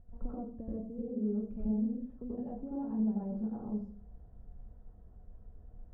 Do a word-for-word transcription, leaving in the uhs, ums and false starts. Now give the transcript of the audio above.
Cuthbert Sirius kennen und erfuhr eine weitere Aus